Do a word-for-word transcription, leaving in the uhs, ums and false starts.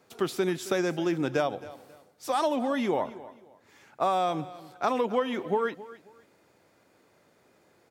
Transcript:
percentage say they believe in the devil. So I don't know where you are. Um, I don't know where you where.